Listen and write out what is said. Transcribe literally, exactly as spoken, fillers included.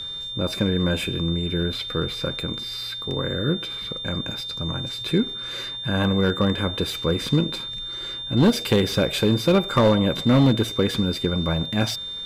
That's going to be measured in meters per second squared, so ms to the minus two. And we're going to have displacement. In this case, actually, instead of calling it, normally displacement is given by an s.